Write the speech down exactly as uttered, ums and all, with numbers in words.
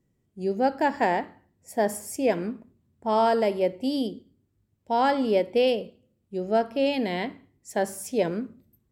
युवकः सस्यं पालयति, पाल्यते। युवकेन सस्यं